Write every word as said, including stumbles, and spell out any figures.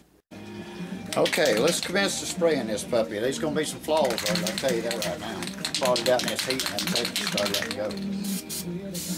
Okay, let's commence the spraying this puppy. There's going to be some flaws on it, I'll tell you that right now. Brought it out in this heat and that pressure started letting go.